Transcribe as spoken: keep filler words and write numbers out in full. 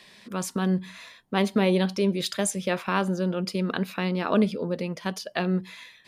was man manchmal, je nachdem wie stressig ja Phasen sind und Themen anfallen, ja auch nicht unbedingt hat. Ähm,